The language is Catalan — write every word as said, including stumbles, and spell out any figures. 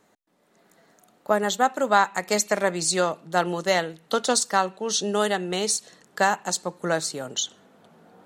Quan es va aprovar aquesta revisió del model tots els càlculs no eren més que especulacions.